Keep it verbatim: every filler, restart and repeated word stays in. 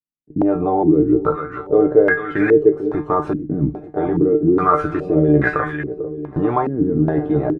Ни одного гаджета, только Kinetic пятнадцать эм калибра двенадцать и семь миллиметров. Не моя верная Киня.